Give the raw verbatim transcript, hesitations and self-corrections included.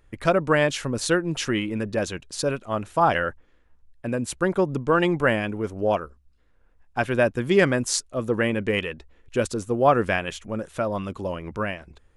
They cut a branch from a certain tree in the desert, set it on fire, and then sprinkled the burning brand with water. After that, the vehemence of the rain abated, just as the water vanished when it fell on the glowing brand.